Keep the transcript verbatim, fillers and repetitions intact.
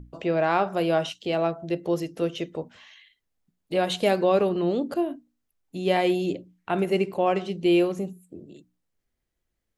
piorava, e eu acho que ela depositou, tipo, eu acho que é agora ou nunca, e aí a misericórdia de Deus